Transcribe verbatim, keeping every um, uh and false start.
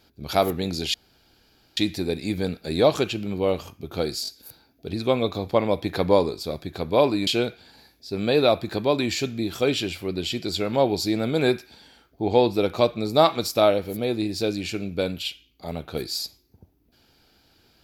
The Mechaber brings a shita that even a yochid should be mevarach b'kais, but he's going upon him al pi Kabbalah. So al pi Kabbalah, you should, so meila al pi Kabbalah, you should be chayshish for the shitas Ramah. We'll see in a minute who holds that a cotton is not mitzdaref, and meila he says you shouldn't bench on a kais.